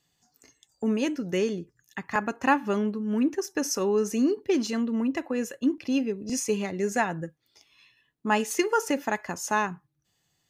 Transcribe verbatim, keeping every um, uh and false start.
O medo dele acaba travando muitas pessoas e impedindo muita coisa incrível de ser realizada. Mas se você fracassar,